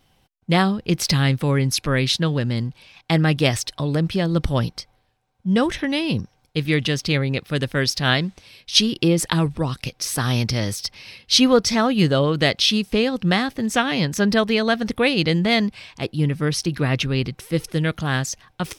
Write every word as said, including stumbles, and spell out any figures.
Now it's time for Inspirational Women and my guest, Olympia LaPointe. Note her name if you're just hearing it for the first time. She is a rocket scientist. She will tell you, though, that she failed math and science until the eleventh grade and then at university graduated fifth in her class of